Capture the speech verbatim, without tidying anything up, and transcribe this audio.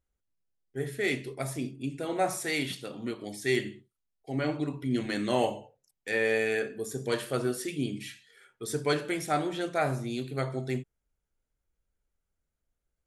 Perfeito. Assim, então na sexta, o meu conselho, como é um grupinho menor, é, você pode fazer o seguinte: você pode pensar num jantarzinho que vai contemplar